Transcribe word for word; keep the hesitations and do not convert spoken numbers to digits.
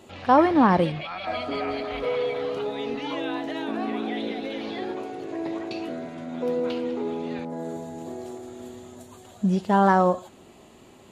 Kawin lari. Jikalau